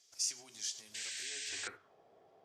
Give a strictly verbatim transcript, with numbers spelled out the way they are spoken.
сегодняшнее мероприятие.